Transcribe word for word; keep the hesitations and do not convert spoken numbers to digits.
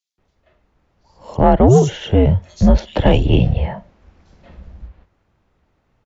хорошее настроение.